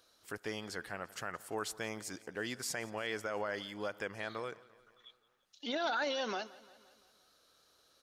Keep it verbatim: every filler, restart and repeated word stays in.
for things or kind of trying to force things? Are you the same way? Is that why you let them handle it? Yeah, I am. I,